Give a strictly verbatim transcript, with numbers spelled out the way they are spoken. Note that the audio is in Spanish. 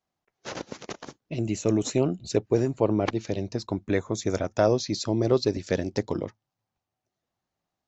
En disolución, se pueden formar diferentes complejos hidratados isómeros de diferente color.